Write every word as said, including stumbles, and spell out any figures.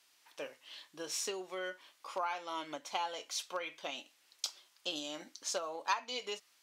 the silver Krylon metallic spray paint. And so I did this